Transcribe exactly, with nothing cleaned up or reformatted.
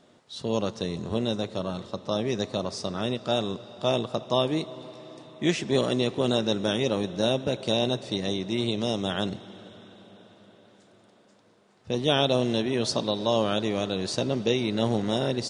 صورتين. هنا ذكر الخطابي ذكر الصنعاني قال قال الخطابي يشبه أن يكون هذا البعير أو الدابة كانت في أيديهما معا، فجعله النبي صلى الله عليه وآله وسلم بينهما